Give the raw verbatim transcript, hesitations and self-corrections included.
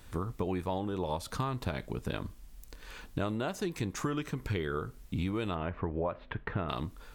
but we've only lost contact with them. Now, nothing can truly compare, you and I, for what's to come,